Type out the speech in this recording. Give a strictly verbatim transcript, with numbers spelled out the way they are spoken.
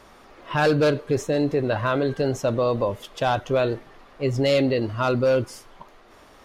Hallberg Crescent in the Hamilton suburb of Chartwell is named in Hallberg's honour.